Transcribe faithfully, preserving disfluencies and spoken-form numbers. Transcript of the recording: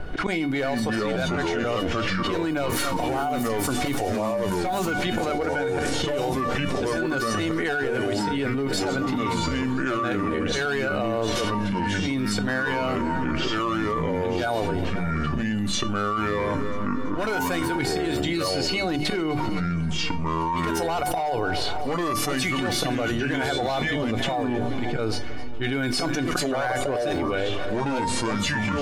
Between, we also see that picture of healing of a lot of different people. Some of the people that would have been healed is in the same area that we see in Luke seventeen, that area of between Samaria and Galilee. One of the things that we see is Jesus is healing too. He gets a lot of followers. One of the things Once you heal somebody, you're going to have a lot of people that follow you because you're doing something pretty miraculous anyway. One of the things